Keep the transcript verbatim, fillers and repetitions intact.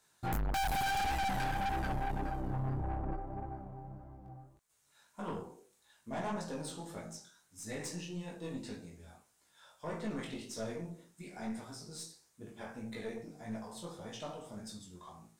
Hallo, mein Name ist Dennis Hofeins, Sales-Ingenieur der Vital GmbH. Heute möchte ich zeigen, wie einfach es ist, mit Peplink-Geräten eine auswahlfreie Standortvernetzung zu bekommen.